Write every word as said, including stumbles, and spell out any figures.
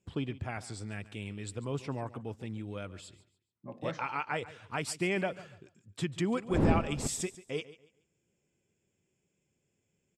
completed passes in that game is the most remarkable thing you will ever see. No question. I, I, I stand up to do it without a, a